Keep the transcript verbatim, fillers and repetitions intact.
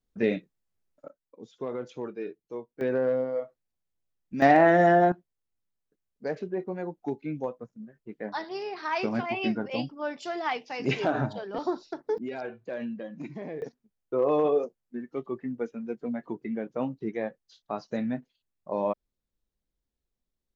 दें, उसको अगर छोड़ दे तो फिर अ, मैं वैसे देखो मेरे को कुकिंग बहुत पसंद है, ठीक है? अरे हाई तो मैं कुकिंग फाइव, करता हूँ। एक वर्चुअल हाई फाइव दे दो या चलो। या डन डन। तो मेरे को कुकिंग पसंद है तो मैं कुकिंग करता हूँ, ठीक है, पास टाइम में।